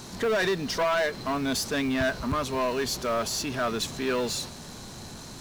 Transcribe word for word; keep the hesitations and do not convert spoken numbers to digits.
Because I didn't try it on this thing yet, I might as well at least uh, see how this feels.